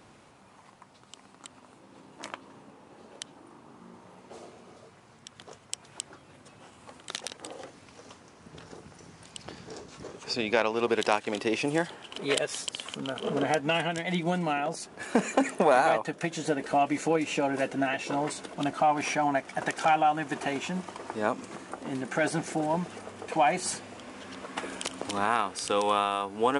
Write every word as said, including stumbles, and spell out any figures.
So you got a little bit of documentation here? Yes, from the, when I had nine hundred eighty-one miles. Wow. I took pictures of the car before you showed it at the Nationals, when the car was shown at, at the Carlisle Invitation. Yep. In the present form, twice. Wow, so uh, one of